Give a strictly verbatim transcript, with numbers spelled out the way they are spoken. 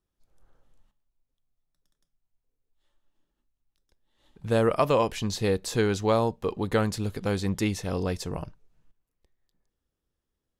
There are other options here too as well, but we're going to look at those in detail later on.